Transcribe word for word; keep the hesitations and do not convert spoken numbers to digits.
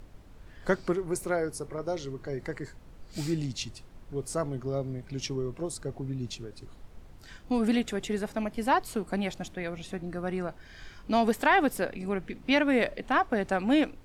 Как выстраиваются продажи ВК и как их увеличить? Вот самый главный ключевой вопрос, как увеличивать их. Ну, увеличивать через автоматизацию, конечно, что я уже сегодня говорила. Но выстраиваться, я говорю, первые этапы, это мы